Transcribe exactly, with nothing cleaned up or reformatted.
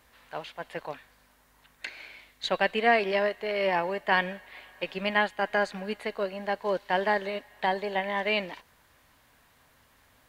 eta ospatzeko. Sokatira hilabete hauetan ekimenaz dataz mugitzeko egindako talde lanaren